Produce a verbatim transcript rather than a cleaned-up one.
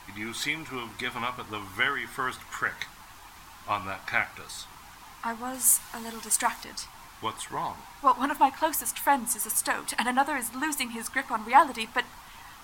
You seem to have given up at the very first prick on that cactus. I was a little distracted. What's wrong? Well, one of my closest friends is a stoat, and another is losing his grip on reality, but